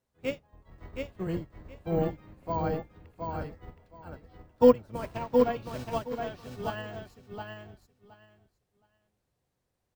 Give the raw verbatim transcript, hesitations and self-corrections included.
three, four, five, five, and a bit. According to my calculation, my calculation lands, lands.